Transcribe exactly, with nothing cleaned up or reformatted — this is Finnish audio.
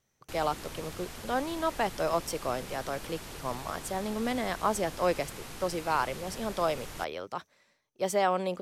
kelattukin, mutta toi on niin nopea toi otsikointi ja toi klikkihomma, että siellä niinku menee asiat oikeasti tosi väärin myös ihan toimittajilta. Ja se on niinku